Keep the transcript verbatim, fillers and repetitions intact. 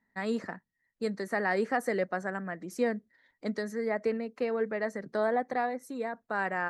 una hija, y entonces a la hija se le pasa la maldición. Entonces ella tiene que volver a hacer toda la travesía para